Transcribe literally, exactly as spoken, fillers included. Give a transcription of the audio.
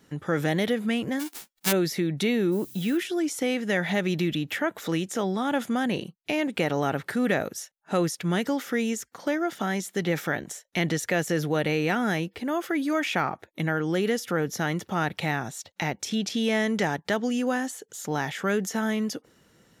preventative maintenance? Those who do usually save their heavy-duty truck fleets a lot of money and get a lot of kudos. Host Michael Fries clarifies the difference and discusses what A I can offer your shop in our latest Road Signs podcast at ttn dot w s slash road signs.